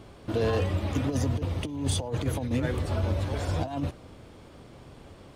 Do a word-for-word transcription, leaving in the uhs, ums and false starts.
Uh, it was a bit too salty for me. And I'm